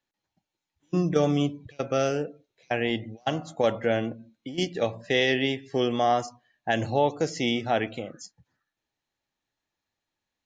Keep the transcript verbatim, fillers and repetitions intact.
"Indomitable" carried one squadron each of Fairey Fulmars and Hawker Sea Hurricanes.